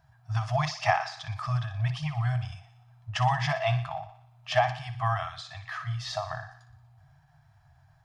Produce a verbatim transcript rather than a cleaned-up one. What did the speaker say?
The voice cast included Mickey Rooney, Georgia Engel, Jackie Burroughs, and Cree Summer.